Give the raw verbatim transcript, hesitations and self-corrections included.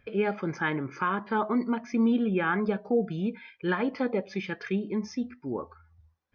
er von seinem Vater und Maximilian Jacobi, Leiter der Psychiatrie in Siegburg.